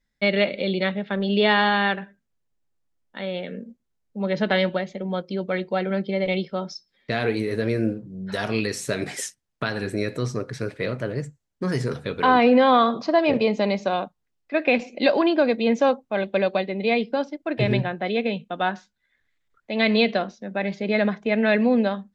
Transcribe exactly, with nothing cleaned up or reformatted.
el linaje familiar, eh, como que eso también puede ser un motivo por el cual uno quiere tener hijos. Claro, y de también darles a mis padres nietos, no que suena feo, tal vez. No sé si suena feo, pero... Ay, no, yo también eh, pienso en eso. Creo que es lo único que pienso por, por lo cual tendría hijos es porque me ujú. encantaría que mis papás tengan nietos. Me parecería lo más tierno del mundo.